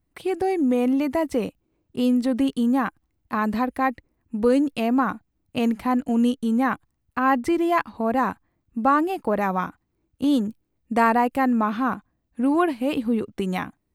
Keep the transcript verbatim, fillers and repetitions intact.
ᱨᱩᱠᱷᱤᱭᱟᱹ ᱫᱚᱭ ᱢᱮᱱ ᱞᱮᱫᱟ ᱡᱮ ᱤᱧ ᱡᱩᱫᱤ ᱤᱧᱟᱹᱜ ᱟᱫᱷᱟᱨ ᱠᱟᱨᱰ ᱵᱟᱹᱧ ᱮᱢᱟ ᱮᱱᱠᱷᱟᱱ ᱩᱱᱤ ᱤᱧᱟᱹᱜ ᱟᱹᱨᱡᱤ ᱨᱮᱭᱟᱜ ᱦᱚᱨᱟ ᱵᱟᱝ ᱮ ᱠᱚᱨᱟᱣᱟ ᱾ ᱤᱧ ᱫᱟᱨᱟᱭᱠᱟᱱ ᱢᱟᱦᱟ ᱨᱩᱣᱟᱹᱲ ᱦᱮᱡ ᱦᱩᱭᱩᱜ ᱛᱤᱧᱟᱹ ᱾